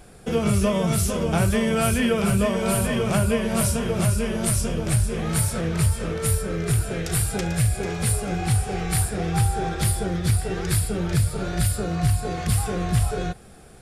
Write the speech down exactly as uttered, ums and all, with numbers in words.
Ali Ali Allah Ali Ali